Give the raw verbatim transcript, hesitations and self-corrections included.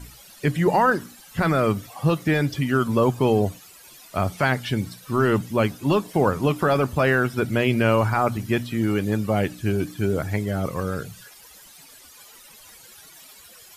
if you aren't kind of hooked into your local uh, factions group, like look for it. Look for other players that may know how to get you an invite to, to hang out or